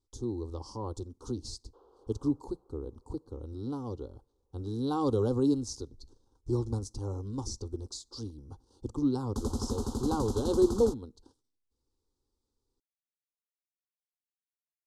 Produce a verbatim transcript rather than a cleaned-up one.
too, of the heart increased. It grew quicker and quicker and louder and louder every instant. The old man's terror must have been extreme. It grew louder, I say, louder every moment.